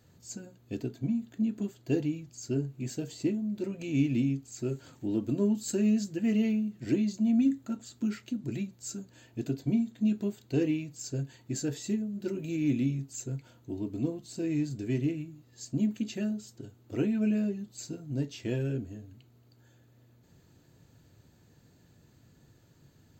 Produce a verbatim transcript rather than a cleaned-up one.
Этот миг не повторится, и совсем другие лица улыбнутся из дверей. Жизни миг, как вспышки блица. Этот миг не повторится, и совсем другие лица улыбнутся из дверей. Снимки часто проявляются ночами.